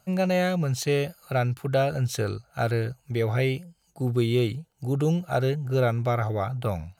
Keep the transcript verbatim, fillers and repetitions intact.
तेलेंगानाया मोनसे रानफुदा ओनसोल आरो बेवहाय गुबैयै गुदुं आरो गोरान बारहावा दं।